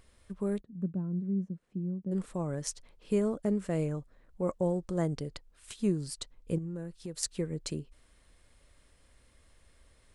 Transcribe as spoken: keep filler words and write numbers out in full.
Toward the boundaries of field and forest, hill and vale were all blended, fused in murky obscurity.